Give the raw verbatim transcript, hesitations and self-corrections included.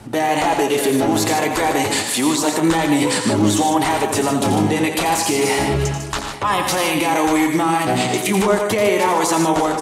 Bad habit, if it moves, gotta grab it. Fuse like a magnet, moves won't have it till I'm doomed in a casket. I ain't playing, got a weird mind. If you work eight hours, I'ma work